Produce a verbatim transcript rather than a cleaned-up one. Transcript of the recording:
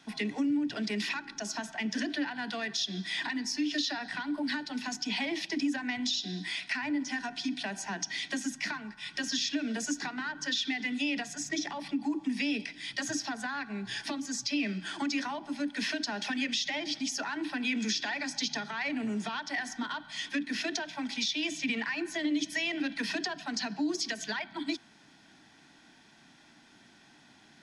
Den Unmut und den Fakt, dass fast ein Drittel aller Deutschen eine psychische Erkrankung hat und fast die Hälfte dieser Menschen keinen Therapieplatz hat. Das ist krank, das ist schlimm, das ist dramatisch mehr denn je, das ist nicht auf einem guten Weg, das ist Versagen vom System. Und die Raupe wird gefüttert von jedem stell dich nicht so an, von jedem du steigerst dich da rein und nun warte erst mal ab, wird gefüttert von Klischees, die den Einzelnen nicht sehen, wird gefüttert von Tabus, die das Leid noch nicht